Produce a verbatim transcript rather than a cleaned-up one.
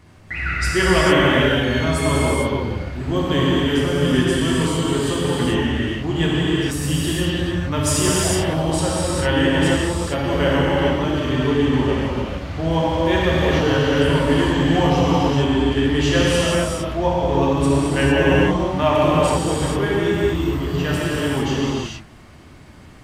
С первого апреля две тысячи девятнадцатого года льготный въездной билет стоимостью пятьсот рублей будет действителен на всех автобусах, троллейбусах, которые работают на территории города. По этому же въездному билету можно будет перемещаться по Вологодскому району на автобусах ОТП и частных перевозчиков.